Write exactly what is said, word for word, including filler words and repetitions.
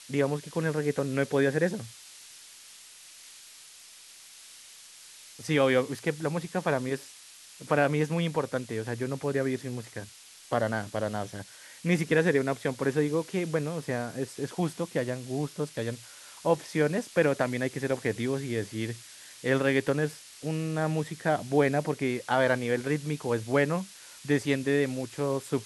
Digamos que con el reggaetón no he podido hacer eso. Sí, obvio, es que la música para mí es, para mí es muy importante, o sea, yo no podría vivir sin música, para nada, para nada, o sea, ni siquiera sería una opción, por eso digo que, bueno, o sea, es, es justo que hayan gustos, que hayan opciones, pero también hay que ser objetivos y decir, el reggaetón es una música buena porque, a ver, a nivel rítmico es bueno, desciende de muchos